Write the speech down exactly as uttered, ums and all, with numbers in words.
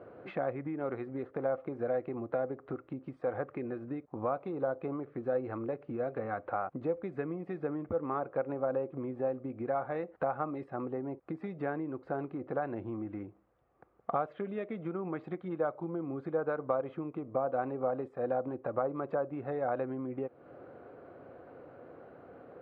शाहिदीन और हिज़्बी इख्तिलाफ के ज़राए के मुताबिक तुर्की की सरहद के नज़दीक वाक़े इलाके में फ़िज़ाई हमला किया गया था, जबकि ज़मीन से ज़मीन पर मार करने वाला एक मिसाइल भी गिरा है। ताहम इस हमले में किसी जानी नुकसान की इतला नहीं मिली। ऑस्ट्रेलिया के जुनूब मशरकी इलाकों में मूसलाधार बारिशों के बाद आने वाले सैलाब ने तबाही मचा दी है। आलमी मीडिया